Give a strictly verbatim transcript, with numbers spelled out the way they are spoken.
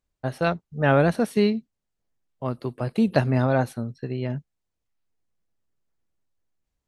Abraza- me abraza así, o tus patitas me abrazan, sería.